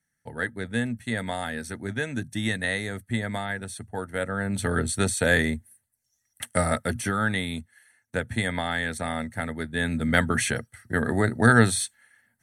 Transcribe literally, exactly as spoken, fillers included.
Well, right within P M I, is it within the D N A of P M I to support veterans, or is this a uh, a journey that P M I is on kind of within the membership? Where, where is